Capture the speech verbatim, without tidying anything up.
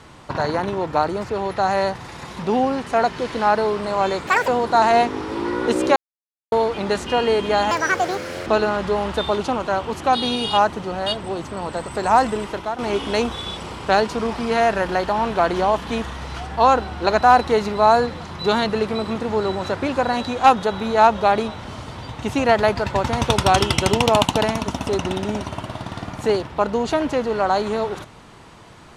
होता है, यानी वो गाड़ियों से होता है, धूल सड़क के किनारे उड़ने वाले से होता है, इसके जो इंडस्ट्रियल एरिया है वहाँ पे भी पल जो उनसे पोल्यूशन होता है उसका भी हाथ जो है वो इसमें होता है। तो फिलहाल दिल्ली सरकार ने एक नई पहल शुरू की है, रेड लाइट ऑन गाड़ी ऑफ की, और लगातार केजरीवाल जो हैं दिल्ली के मुख्यमंत्री वो लोगों से अपील कर रहे हैं कि अब जब भी आप गाड़ी किसी रेड लाइट पर पहुँचें तो गाड़ी ज़रूर ऑफ करें। इससे दिल्ली से प्रदूषण से जो लड़ाई है